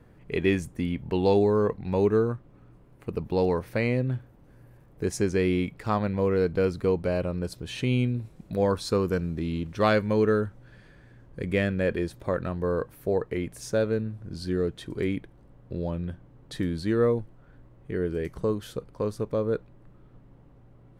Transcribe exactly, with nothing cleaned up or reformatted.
It is the blower motor for the blower fan. This is a common motor that does go bad on this machine, more so than the drive motor. Again, that is part number four eight seven zero two eight one two zero. Here is a close close up of it